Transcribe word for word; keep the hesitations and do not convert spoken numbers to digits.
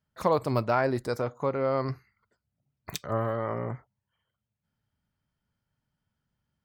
hallottam a Daily-t, akkor uh, uh,